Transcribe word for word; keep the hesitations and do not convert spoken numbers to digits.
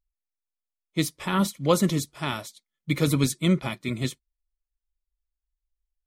His past wasn't his past because it was impacting his